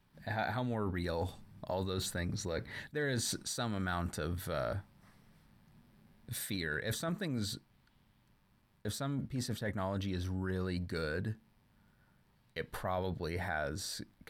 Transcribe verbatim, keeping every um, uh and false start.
how, how more real all those things look. There is some amount of uh, fear. If something's, if some piece of technology is really good, it probably has